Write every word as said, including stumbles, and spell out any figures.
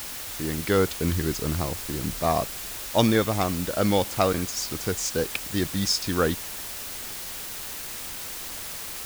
and good and who is unhealthy and bad. On the other hand, a more telling statistic, the obesity rate